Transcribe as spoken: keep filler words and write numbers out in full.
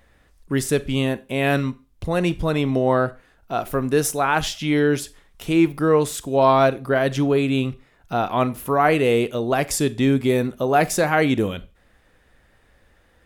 recipient, and plenty, plenty more uh, from this last year's Cave Girls squad graduating uh, on Friday, Alexa Dugan. Alexa, how are you doing?